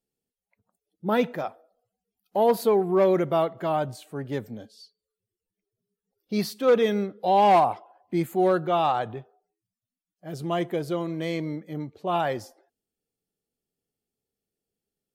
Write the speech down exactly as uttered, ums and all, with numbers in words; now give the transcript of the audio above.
Micah also wrote about God's forgiveness. He stood in awe before God, as Micah's own name implies.